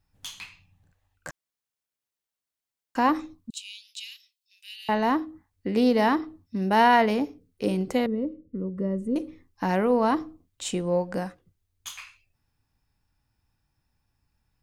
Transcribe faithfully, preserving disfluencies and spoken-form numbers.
Ka, Jinja, Mbarara, Lira, Mbale, Entebbe, Lugazi, Arua, Kiboga.